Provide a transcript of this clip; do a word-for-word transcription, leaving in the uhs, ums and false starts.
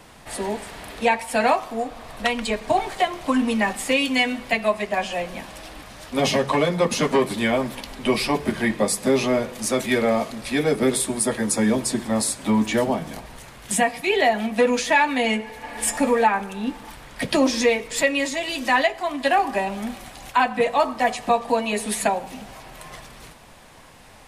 jak co roku będzie punktem kulminacyjnym tego wydarzenia. Nasza kolęda przewodnia do szopy Hrej Pasterze zawiera wiele wersów zachęcających nas do działania. Za chwilę wyruszamy z królami, którzy przemierzyli daleką drogę, aby oddać pokłon Jezusowi.